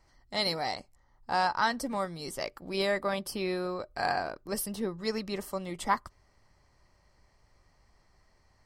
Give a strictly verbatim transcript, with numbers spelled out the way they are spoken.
Anyway, uh, on to more music. We are going to uh, listen to a really beautiful new track.